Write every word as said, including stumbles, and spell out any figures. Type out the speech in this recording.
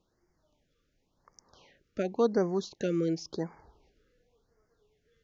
погода в усть камынске